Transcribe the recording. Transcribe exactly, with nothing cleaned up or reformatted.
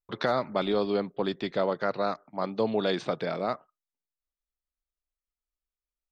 Aurka balio duen politika bakarra mandomula izatea da.